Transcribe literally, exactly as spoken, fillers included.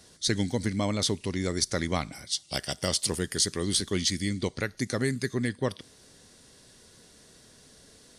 según confirmaban las autoridades talibanas. La catástrofe, que se produce coincidiendo prácticamente con el cuarto